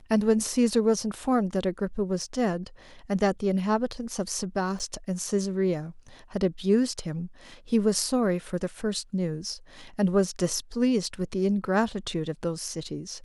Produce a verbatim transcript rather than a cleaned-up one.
And when Caesar was informed that Agrippa was dead, and that the inhabitants of Sebaste and Caesarea had abused him, he was sorry for the first news, and was displeased with the ingratitude of those cities,